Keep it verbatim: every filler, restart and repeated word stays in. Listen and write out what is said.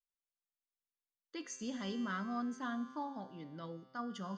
的士喺馬鞍山科學園路兜咗